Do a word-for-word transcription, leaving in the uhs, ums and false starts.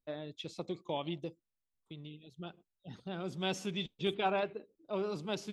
eh, c'è stato il Covid, quindi ho, sme- ho smesso di giocare, ho smesso